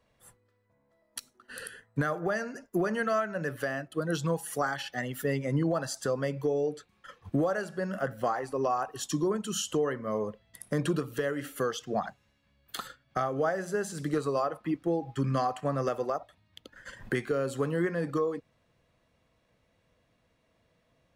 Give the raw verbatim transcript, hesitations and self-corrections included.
Now, when when you're not in an event, when there's no flash anything, and you want to still make gold, what has been advised a lot is to go into story mode, into the very first one. Uh, why is this? Is because a lot of people do not want to level up, because when you're going to go